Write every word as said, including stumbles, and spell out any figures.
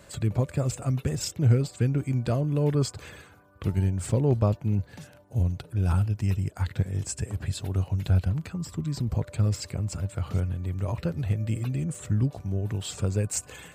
du den Podcast am besten hörst, wenn du ihn downloadest. Drücke den Follow-Button und lade dir die aktuellste Episode runter. Dann kannst du diesen Podcast ganz einfach hören, indem du auch dein Handy in den Flugmodus versetzt.